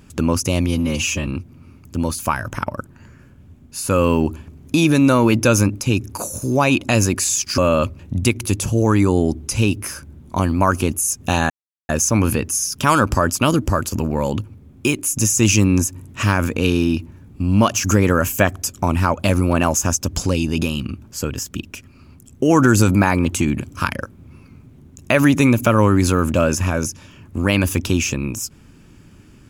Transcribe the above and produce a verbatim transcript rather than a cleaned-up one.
the most ammunition, the most firepower. So even though it doesn't take quite as extra dictatorial take on markets as, as some of its counterparts in other parts of the world, its decisions have a much greater effect on how everyone else has to play the game, so to speak. Orders of magnitude higher. Everything the Federal Reserve does has ramifications